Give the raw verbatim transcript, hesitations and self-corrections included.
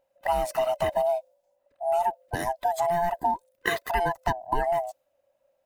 प्रयास गरे तापनि मेरो भ्याउँदो जनावरको आक्रमण त मर्न